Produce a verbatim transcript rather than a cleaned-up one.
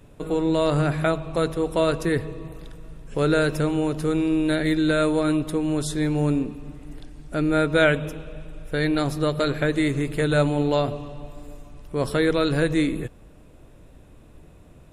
اتقوا الله حق تقاته ولا تموتن إلا وأنتم مسلمون. أما بعد، فإن أصدق الحديث كلام الله، وخير الهدي